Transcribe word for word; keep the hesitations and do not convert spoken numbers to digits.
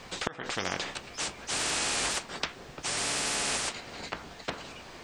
perfect for that.